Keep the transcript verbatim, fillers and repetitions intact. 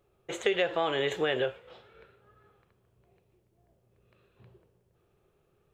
There's two that phone in this window.